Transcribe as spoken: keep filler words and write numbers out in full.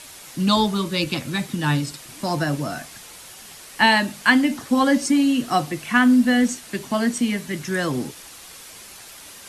nor will they get recognised for their work. Um, and the quality of the canvas, the quality of the drill.